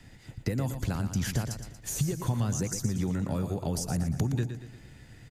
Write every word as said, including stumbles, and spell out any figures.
Dennoch plant die Stadt vier Komma sechs Millionen Euro aus einem Bundes